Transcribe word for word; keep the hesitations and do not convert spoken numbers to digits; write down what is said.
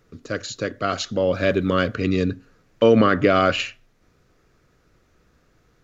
Texas Tech basketball ahead, in my opinion. Oh, my gosh.